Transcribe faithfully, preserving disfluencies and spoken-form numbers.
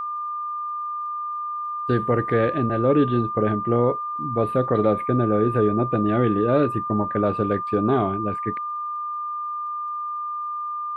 Sí, porque en el Origins, por ejemplo, vos te acordás que en el Odyssey uno tenía habilidades y como que las seleccionaba, las que